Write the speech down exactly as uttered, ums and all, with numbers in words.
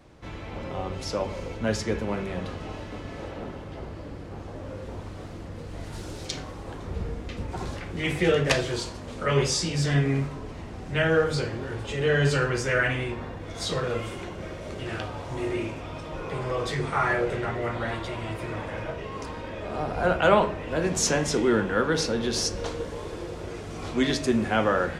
Um, so nice to get the win in the end. Do you feel like that's just early season nerves or, or jitters, or was there any sort of, you know, maybe being a little too high with the number one ranking, anything like that? Uh, I, I don't. I didn't sense that we were nervous. I just we just didn't have our